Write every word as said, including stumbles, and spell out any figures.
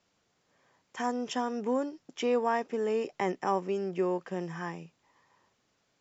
Tan Chan Boon J Y Pillay and Alvin Yeo Khirn Hai